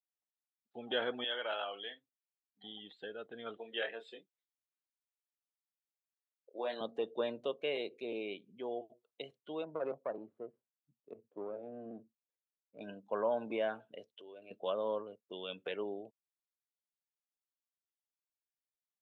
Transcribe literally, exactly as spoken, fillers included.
Fue un viaje muy agradable. ¿Y usted ha tenido algún viaje así? Bueno, te cuento que, que yo estuve en varios países. Estuve en, en Colombia, estuve en Ecuador, estuve en Perú.